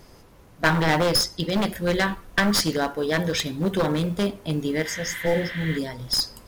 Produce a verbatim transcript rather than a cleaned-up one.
Bangladesh y Venezuela han sido apoyándose mutuamente en diversos foros mundiales.